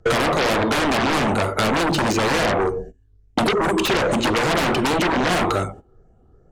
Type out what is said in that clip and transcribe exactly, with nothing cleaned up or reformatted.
abamaka b'amahanga ab'enkiriza yaabo niko kurikukira kugibaho abantu baingi omu mwaka.